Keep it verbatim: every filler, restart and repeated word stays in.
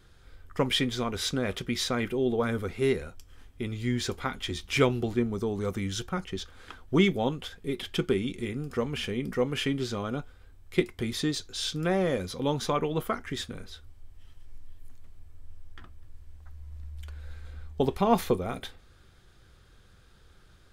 Grumpy designed a snare to be saved all the way over here in user patches, jumbled in with all the other user patches. We want it to be in Drum Machine, Drum Machine Designer, Kit Pieces, Snares, alongside all the factory snares. Well, the path for that